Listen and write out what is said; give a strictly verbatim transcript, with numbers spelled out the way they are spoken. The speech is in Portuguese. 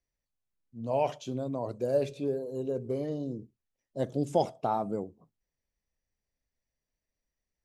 Norte, né? Nordeste, ele é bem, é confortável.